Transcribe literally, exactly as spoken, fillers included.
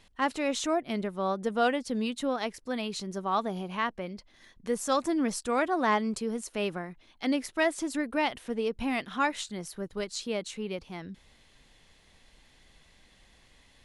After a short interval devoted to mutual explanations of all that had happened, the Sultan restored Aladdin to his favor and expressed his regret for the apparent harshness with which he had treated him.